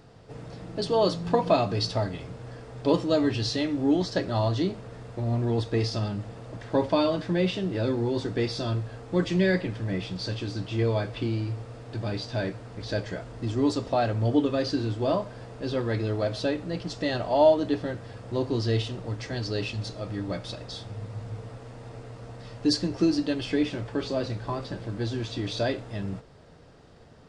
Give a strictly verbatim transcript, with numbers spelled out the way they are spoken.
as well as profile-based targeting. Both leverage the same rules technology. One rule is based on profile information, the other rules are based on more generic information such as the geo I P, device type, et cetera. These rules apply to mobile devices as well as our regular website, and they can span all the different localization or translations of your websites. This concludes the demonstration of personalizing content for visitors to your site, and